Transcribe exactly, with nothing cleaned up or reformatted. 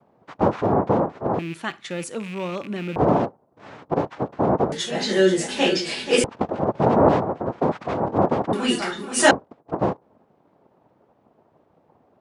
Manufacturers of Royal Memorabilia. Better known as Kate, is weak. So